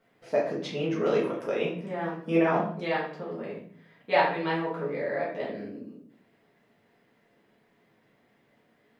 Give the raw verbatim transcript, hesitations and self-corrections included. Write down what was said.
that could change really quickly. Yeah. You know? Yeah, totally. Yeah, I mean, my whole career, I've been